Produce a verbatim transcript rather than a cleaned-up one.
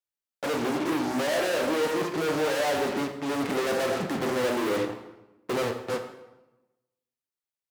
बिल्कुल मेरे अभी ऑफिस में वो है आज तीन की लगातार छुट्टी पड़ने वाली है।